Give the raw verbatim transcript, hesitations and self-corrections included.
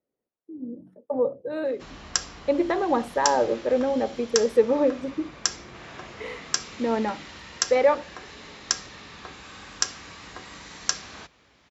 Como, uy, invítame a un asado, pero no una pizza de cebolla. No, no. Pero